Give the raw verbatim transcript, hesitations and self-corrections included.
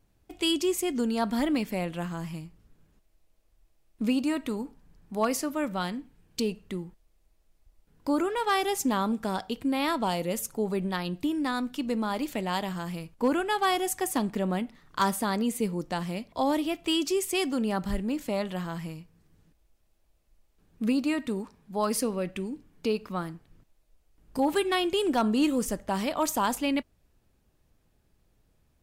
तेजी से दुनिया भर में फैल रहा है। Video to, voice over one, take to. Corona virus नाम का एक नया वायरस कोविड नाइन्टीन नाम की बीमारी फैला रहा है। कोरोना वायरस का संक्रमण आसानी से होता है और यह तेजी से दुनिया भर में फैल रहा है। Video to, voice over to, take one. Covid nineteen गंभीर हो सकता है और सांस लेने